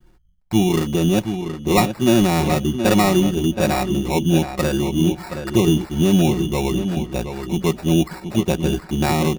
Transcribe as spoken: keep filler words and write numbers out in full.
Pôvodene vlastné náhľady termálnych literárnych hodnôt pre ľudí, ktorí si nemôžu dovoliť čítať skutočnú čitateľský národ